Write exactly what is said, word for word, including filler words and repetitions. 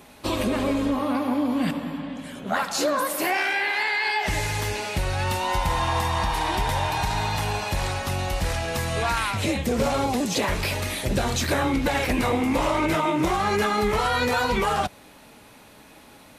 What you say? Wow. Hit the road, Jack. Don't you come back no more, no more, no more, no more.